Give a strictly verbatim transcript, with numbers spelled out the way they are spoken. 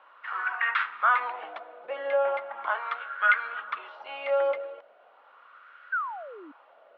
Mami, below, I need mommy, you see you.